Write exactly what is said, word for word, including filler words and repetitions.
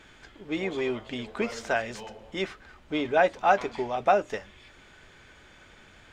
we will be criticized if we write articles about them.